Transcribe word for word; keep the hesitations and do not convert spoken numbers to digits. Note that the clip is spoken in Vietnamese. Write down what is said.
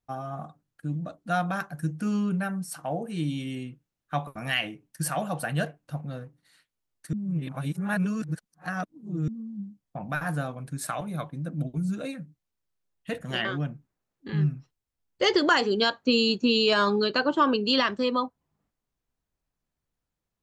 Ờ, thứ ba, ba ba- thứ tư năm sáu thì học cả ngày, thứ sáu học giải nhất, học rồi thứ thì học ý man nữ à, ừ, khoảng ba giờ, còn thứ sáu thì học đến tận bốn rưỡi, hết cả Thế ngày à? luôn. Ừ. Ừ. Thế thứ bảy chủ nhật thì thì ờ, người ta có cho mình đi làm thêm không?